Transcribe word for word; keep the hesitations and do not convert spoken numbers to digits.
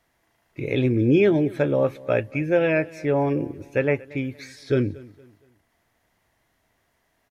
Die Eliminierung verläuft bei dieser Reaktion selektiv syn.